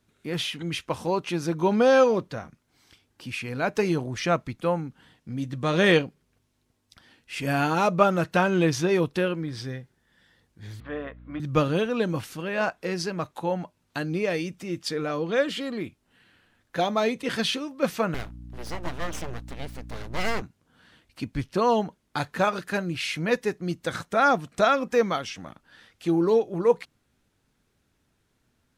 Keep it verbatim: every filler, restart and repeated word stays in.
יש משפחות שזה גומר אותם. כי שאלת הירושה פתאום מתברר שהאבא נתן לזה יותר מזה, ומתברר למפרע איזה מקום אני הייתי אצל ההורה שלי. כמה הייתי חשוב בפניו. וזה דבר שמטריף את האדם. כי פתאום הקרקע נשמטת מתחתיו, תרתי משמע. כי הוא לא, הוא לא